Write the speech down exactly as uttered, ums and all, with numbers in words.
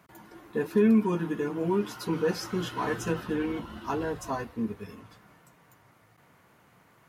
Der Film wurde wiederholt zum besten Schweizer Film aller Zeiten gewählt.